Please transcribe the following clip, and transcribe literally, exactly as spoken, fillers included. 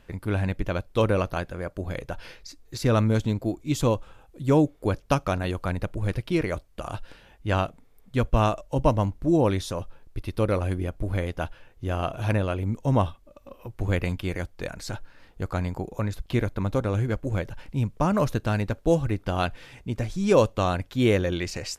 niin kyllähän ne pitävät todella taitavia puheita. Siellä on myös niin kuin iso joukkue takana, joka niitä puheita kirjoittaa. Ja jopa Obaman puoliso piti todella hyviä puheita, ja hänellä oli oma puheiden kirjoittajansa, joka niin kuin onnistui kirjoittamaan todella hyviä puheita. Niihin panostetaan, niitä pohditaan, niitä hiotaan kielellisesti.